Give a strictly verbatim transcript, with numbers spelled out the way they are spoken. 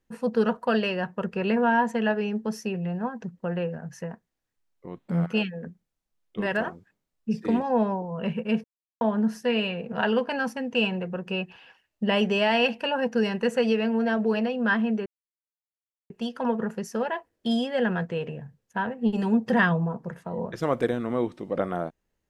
futuros colegas, porque les vas a hacer la vida imposible, ¿no? A tus colegas, o sea, Total, entiendo, ¿verdad? total. Es Sí, como, es, es como, no sé, algo que no se entiende, porque la idea es que los estudiantes se lleven una buena imagen de ti como profesora y de la materia, ¿sabes? Y no un trauma, por favor. esa materia no me gustó para nada.